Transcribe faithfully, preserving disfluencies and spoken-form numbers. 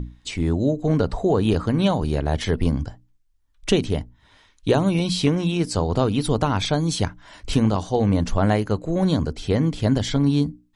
取蜈蚣的唾液和尿液来治病的。这天，杨云行医走到一座大山下，听到后面传来一个姑娘的甜甜的声音，